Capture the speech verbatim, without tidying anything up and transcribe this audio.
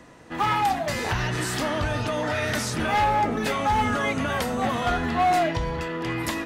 I just wanna go where the snow don't know no one.